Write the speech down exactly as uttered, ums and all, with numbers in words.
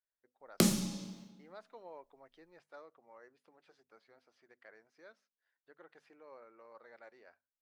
de corazón. Y más como, como aquí en mi estado, como he visto muchas situaciones así de carencias, yo creo que sí lo, lo regalaría.